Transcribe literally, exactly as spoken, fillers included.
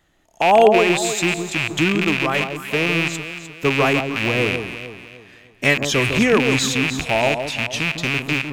always seek to do the right things the right way. And so here we see Paul teaching Timothy